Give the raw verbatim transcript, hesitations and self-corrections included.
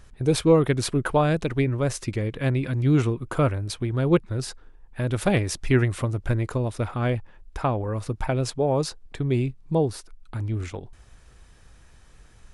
In this work it is required that we investigate any unusual occurrence we may witness, and a face peering from the pinnacle of the high tower of the palace was, to me, most unusual.